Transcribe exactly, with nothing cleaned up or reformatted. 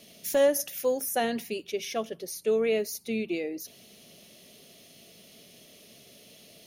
First full sound feature shot at Astoria Studios.